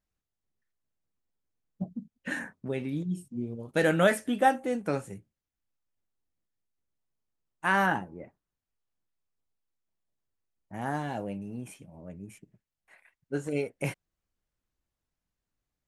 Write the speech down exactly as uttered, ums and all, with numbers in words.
Buenísimo. Pero no es picante entonces. Ah, ya. Ah, buenísimo, buenísimo. Entonces,